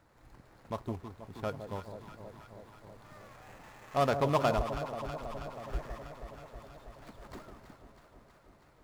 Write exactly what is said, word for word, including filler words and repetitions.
Mach du, ich halte mich raus. Ah, da kommt noch einer.